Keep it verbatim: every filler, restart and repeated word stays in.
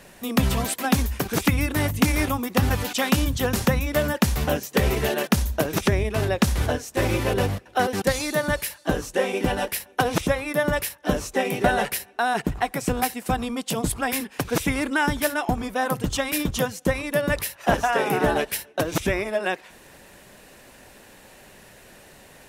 Niet met jou splein, gevier net hier om je dan met de change. Als dedelijk, als dedelijk, als dedelijk, als dedelijk, als dedelijk, als dedelijk, als dedelijk, als dedelijk. Ik is een lijfje van die met jou splein, gevier naar jullie om je wereld te change. Als dedelijk, als dedelijk, als dedelijk.